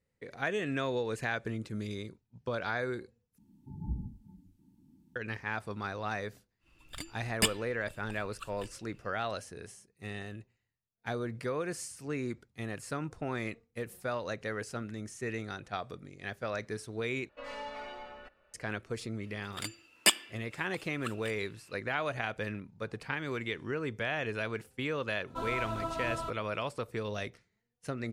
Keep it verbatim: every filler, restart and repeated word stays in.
I didn't know what was happening to me, but I, for and a half of my life, I had what later I found out was called sleep paralysis. And I would go to sleep, and at some point, it felt like there was something sitting on top of me. And I felt like this weight is kind of pushing me down. And it kind of came in waves. Like, that would happen, but the time it would get really bad is I would feel that weight on my chest, but I would also feel like something